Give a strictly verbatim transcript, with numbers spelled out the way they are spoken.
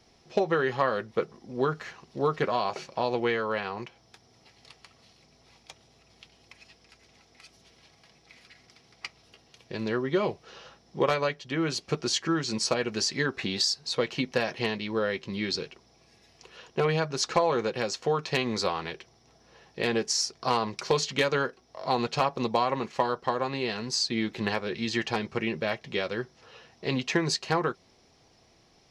pull very hard, but work work it off all the way around. And there we go. What I like to do is put the screws inside of this earpiece, so I keep that handy where I can use it. Now we have this collar that has four tangs on it, and it's um, close together on the top and the bottom and far apart on the ends, so you can have an easier time putting it back together. And you turn this counter